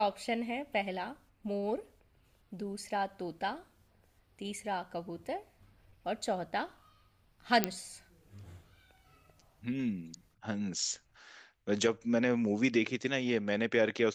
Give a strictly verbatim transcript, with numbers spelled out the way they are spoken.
Option है पहला मोर, दूसरा तोता, तीसरा कबूतर और चौथा हंस। हम्म हंस। जब मैंने मूवी देखी थी ना ये मैंने प्यार किया,